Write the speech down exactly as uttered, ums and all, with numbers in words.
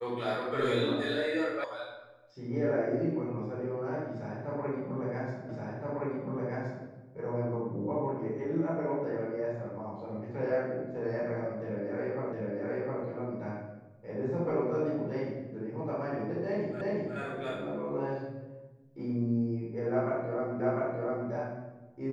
Pero claro, pero él, él ha ido al país. Sí, él ha ido y pues no ha salido nada. Quizás está por aquí por la casa, quizás está por aquí por la casa. Pero me preocupa porque él la pelota ya la había desarmado. O sea, no es que se la haya, se la haya entregado entera, ya la había, par- ya la había partido la mitad. Es de esas pelotas tipo tenis, del mismo tamaño. Es de tenis, tenis. Claro, Es claro. una pelota de esas y él la partió a la mitad, partió a la mitad.